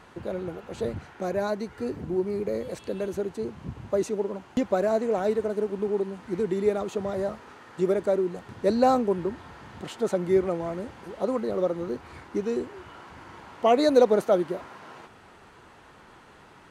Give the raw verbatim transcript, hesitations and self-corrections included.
കൊടുക്കാനുള്ളത്. പക്ഷേ പരാതിക്ക് ഭൂമിയുടെ എക്സ്റ്റൻഡ് അനുസരിച്ച് പൈസ കൊടുക്കണം. ഈ പരാതികൾ ആയിരക്കണക്കിന് കുന്നുകൂടുന്നു. ഇത് ഡീൽ ചെയ്യാൻ ആവശ്യമായ ജീവനക്കാരും ഇല്ല. എല്ലാം കൊണ്ടും പ്രശ്ന സങ്കീർണമാണ്. അതുകൊണ്ട് ഞങ്ങൾ പറഞ്ഞത് ഇത് പഴയ നില പുനഃസ്ഥാപിക്കുക.